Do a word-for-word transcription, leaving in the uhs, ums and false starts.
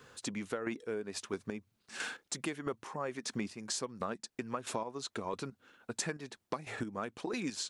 to be very earnest with me, to give him a private meeting some night in my father's garden, attended by whom I please.